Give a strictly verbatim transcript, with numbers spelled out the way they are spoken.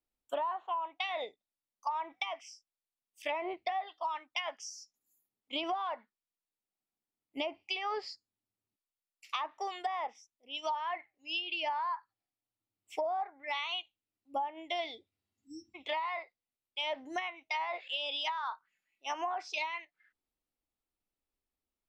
prefrontal cortex, frontal cortex, reward, nucleus accumbens, reward media, forebrain bundle, ventral tegmental area, emotion,